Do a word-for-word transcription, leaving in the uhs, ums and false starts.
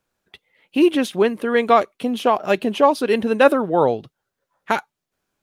He just went through and got Kinshasa, like Kinshasa into the netherworld. How